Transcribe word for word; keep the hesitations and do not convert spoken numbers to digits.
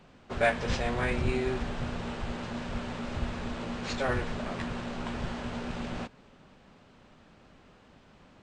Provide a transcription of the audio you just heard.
back the same way you started from.